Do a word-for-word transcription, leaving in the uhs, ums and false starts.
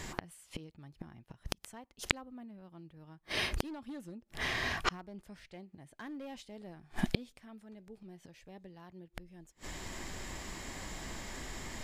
Es fehlt manchmal einfach die Zeit. Ich glaube, meine Hörerinnen und Hörer, die noch hier sind, haben Verständnis. An der Stelle, ich kam von der Buchmesse schwer beladen mit Büchern.